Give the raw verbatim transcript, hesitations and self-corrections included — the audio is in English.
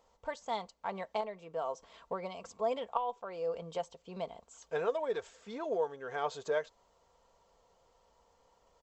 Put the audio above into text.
percent on your energy bills. We're going to explain it all for you in just a few minutes. And another way to feel warm in your house is to actually